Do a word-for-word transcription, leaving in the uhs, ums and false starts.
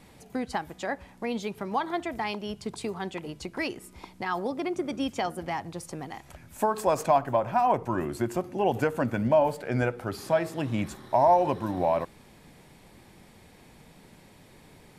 brew temperature ranging from one hundred ninety to two hundred eight degrees. Now, we'll get into the details of that in just a minute. First, let's talk about how it brews. It's a little different than most in that it precisely heats all the brew water